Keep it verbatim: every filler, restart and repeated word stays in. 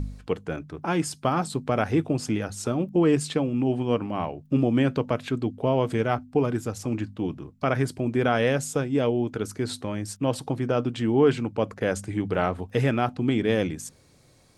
Portanto, há espaço para a reconciliação ou este é um novo normal, um momento a partir do qual haverá polarização de tudo? Para responder a essa e a outras questões, nosso convidado de hoje no podcast Rio Bravo é Renato Meirelles.